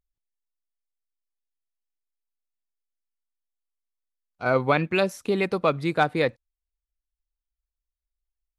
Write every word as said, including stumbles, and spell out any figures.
अ, one plus के लिए तो पबजी काफ़ी अच्छ